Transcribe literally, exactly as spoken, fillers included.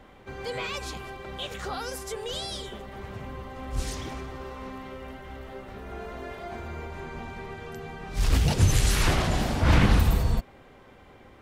The magic! It calls to me!